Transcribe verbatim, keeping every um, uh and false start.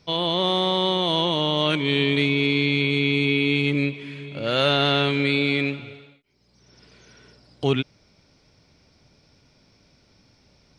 الضالين آمين. قل